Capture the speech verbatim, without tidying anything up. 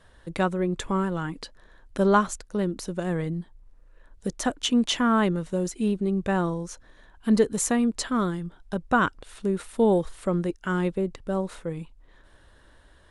The gathering twilight, the last glimpse of Erin, the touching chime of those evening bells, and at the same time a bat flew forth from the ivied belfry.